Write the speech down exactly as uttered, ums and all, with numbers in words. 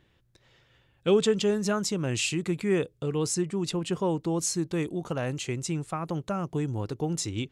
俄乌战争将届满十个月，俄罗斯入秋之后多次对乌克兰全境发动大规模的攻击，